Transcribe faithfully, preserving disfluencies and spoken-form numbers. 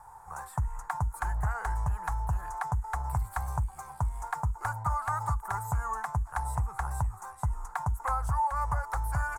Я тоже тут красивый. Красивый, красивый, красивый. Спрошу об этом Сири.